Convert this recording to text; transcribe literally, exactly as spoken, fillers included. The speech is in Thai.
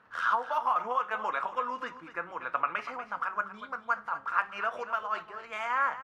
เขาก็ขอโทษกันหมดเลยเขาก็รู้สึกผิดกันหมดเลยแต่มันไม่ใช่วันสำคัญวันนี้มันวันสำคัญไงแล้วคนมารออีกเยอะแยะ